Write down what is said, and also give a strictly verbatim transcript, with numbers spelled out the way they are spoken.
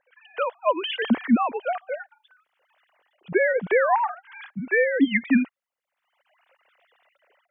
Self-publishing novels out there. There, there are. There you can